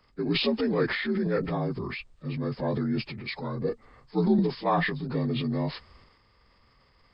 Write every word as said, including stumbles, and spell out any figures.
It was something like shooting at divers, as my father used to describe it, for whom the flash of the gun is enough.